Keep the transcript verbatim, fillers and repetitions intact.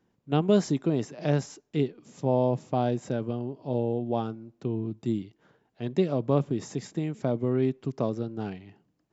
number sequence is S eight four five seven O one two D and date of birth is sixteen February two thousand nine